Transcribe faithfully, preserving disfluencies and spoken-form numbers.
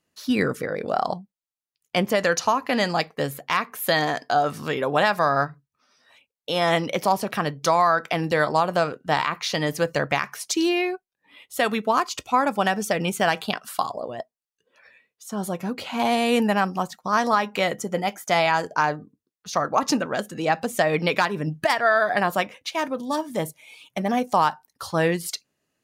hear very well. And so they're talking in like this accent of, you know, whatever. And it's also kind of dark. And there a lot of the, the action is with their backs to you. So we watched part of one episode and he said, I can't follow it. So I was like, okay. And then I'm like, well, I like it. So the next day I, I started watching the rest of the episode and it got even better. And I was like, Chad would love this. And then I thought closed